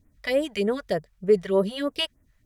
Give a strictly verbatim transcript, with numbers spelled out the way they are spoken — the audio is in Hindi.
कई दिनों तक विद्रोहियों के